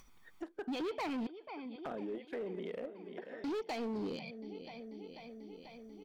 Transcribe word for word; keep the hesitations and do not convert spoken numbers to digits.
यही पहली पहली हाँ यही पहली है यही पहली है।